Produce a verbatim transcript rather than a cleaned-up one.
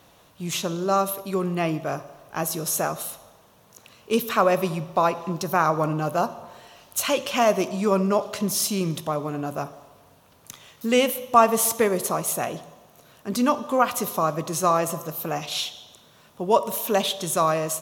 You shall love your neighbour as yourself. If, however, you bite and devour one another, take care that you are not consumed by one another. Live by the Spirit, I say, and do not gratify the desires of the flesh. For what the flesh desires